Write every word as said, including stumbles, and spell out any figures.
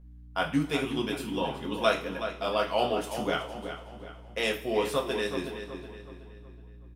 I do think it was a little bit too long. It was like an, uh, like almost two hours. And for something that is